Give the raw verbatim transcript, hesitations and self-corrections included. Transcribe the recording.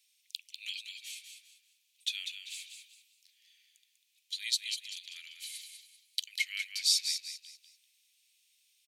Knock, knock. Turn off. Please knock the light off. I'm trying to sleep.